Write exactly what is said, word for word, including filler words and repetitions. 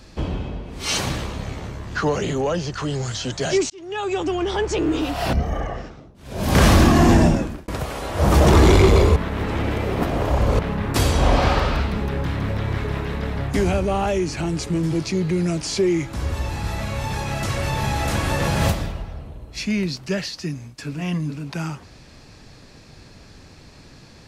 Who are you? Why is the Queen wants you dead? You should know you're the one hunting me. You have eyes, huntsman, but you do not see. She is destined to end the dark.